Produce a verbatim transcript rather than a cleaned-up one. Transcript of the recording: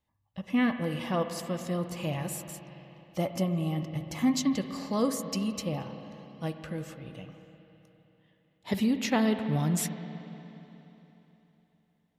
apparently helps fulfill tasks that demand attention to close detail, like proofreading. Have you tried one